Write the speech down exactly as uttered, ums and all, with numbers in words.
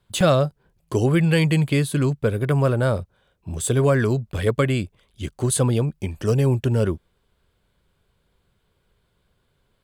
ఛ! Covid nineteen కేసులు పెరగటం వలన ముసలివాళ్ళు భయపడి ఎక్కువ సమయం ఇంట్లోనే ఉంటున్నారు.